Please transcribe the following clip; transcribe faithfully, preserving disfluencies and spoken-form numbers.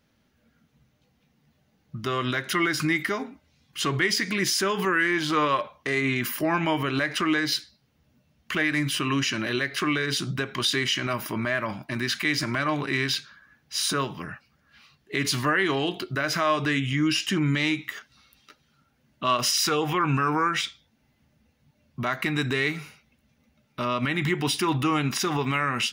The electroless nickel. So basically silver is uh, a form of electroless plating solution, electroless deposition of a metal. In this case, the metal is silver. It's very old. That's how they used to make uh, silver mirrors back in the day. Uh, many people still doing silver mirrors